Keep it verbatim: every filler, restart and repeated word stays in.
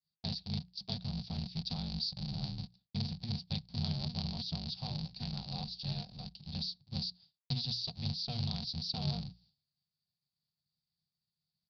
basically spoke on the phone a few times, and um, he was a, he was a big promoter of one of my songs, Hole, that came out last year. Like, he just was, he's just been so nice and so um,